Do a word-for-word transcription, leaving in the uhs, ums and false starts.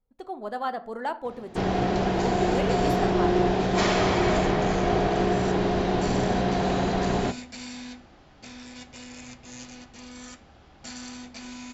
த்துக்கும் உதவாத பொருளா போட்டு வச்சு